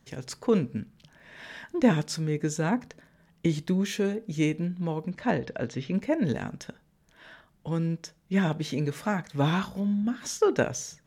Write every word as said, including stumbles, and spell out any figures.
als Kunden. Und der hat zu mir gesagt, ich dusche jeden Morgen kalt, als ich ihn kennenlernte. Und ja, habe ich ihn gefragt, warum machst du das?